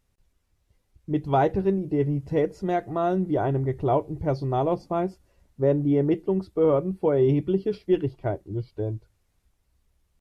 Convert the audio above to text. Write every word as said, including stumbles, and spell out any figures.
Mit weiteren Identitätsmerkmalen wie einem geklauten Personalausweis werden die Ermittlungsbehörden vor erhebliche Schwierigkeiten gestellt.